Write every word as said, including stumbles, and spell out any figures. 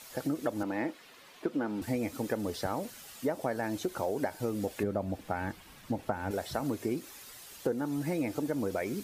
các nước Đông Nam Á. Trước năm hai nghìn không trăm mười sáu, giá khoai lang xuất khẩu đạt hơn một triệu đồng một tạ, một tạ là sáu mươi ki lô gam. Từ năm hai nghìn không trăm mười bảy